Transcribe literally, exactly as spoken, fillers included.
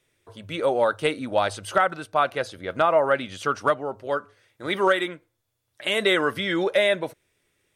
B O R K E Y. Subscribe to this podcast if you have not already. Just search Rebel Report and leave a rating and a review. And before